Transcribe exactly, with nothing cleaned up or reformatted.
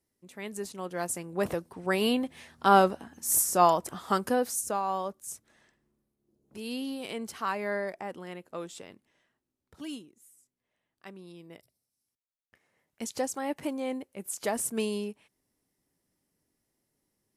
transitional dressing with a grain of salt, a hunk of salt, the entire Atlantic Ocean. Please. I mean, it's just my opinion. It's just me.